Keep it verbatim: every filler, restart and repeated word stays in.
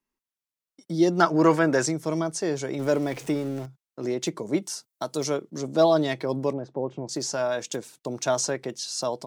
jedna úroveň dezinformácie, že Ivermectin lieči COVID a to, že, že veľa nejaké odborné spoločnosti sa ešte v tom čase, keď sa o tom